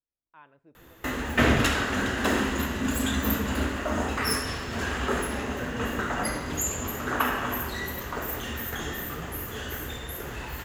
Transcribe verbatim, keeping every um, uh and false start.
อ่านหนังสือพิมพ์